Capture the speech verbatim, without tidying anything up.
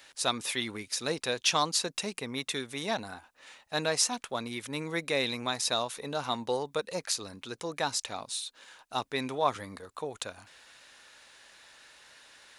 Some three weeks later, chance had taken me to Vienna, and I sat one evening regaling myself in a humble but excellent little Gasthaus up in the Waringer Quarter.